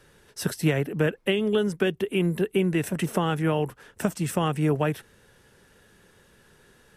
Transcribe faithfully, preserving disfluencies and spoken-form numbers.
sixty-eight. But England's bid to end, end their fifty-five-year-old, fifty-five-year wait